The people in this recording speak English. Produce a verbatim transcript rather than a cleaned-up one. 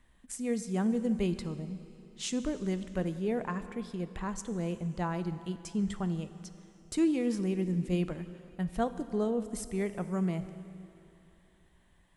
Six years younger than Beethoven, Schubert lived but a year after he had passed away and died in eighteen twenty-eight, two years later than Weber, and felt the glow of the spirit of Romethe.